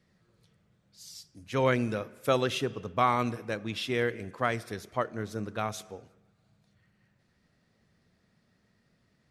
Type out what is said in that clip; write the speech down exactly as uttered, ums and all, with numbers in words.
enjoying the fellowship of the bond that we share in Christ as partners in the gospel.